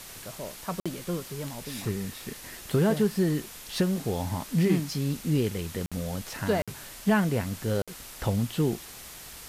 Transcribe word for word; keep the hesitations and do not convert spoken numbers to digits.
时候，他不也都有这些毛病吗？是是，主要就是生活哈、哦、日积月累的摩擦，对、嗯，让两个同住